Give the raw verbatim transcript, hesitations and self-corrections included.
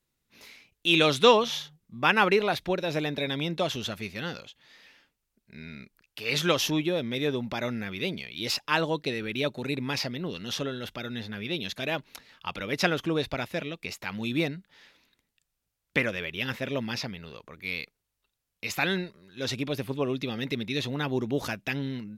Y los dos van a abrir las puertas del entrenamiento a sus aficionados, que es lo suyo en medio de un parón navideño. Y es algo que debería ocurrir más a menudo, no solo en los parones navideños, que ahora aprovechan los clubes para hacerlo, que está muy bien, pero deberían hacerlo más a menudo, porque están los equipos de fútbol últimamente metidos en una burbuja tan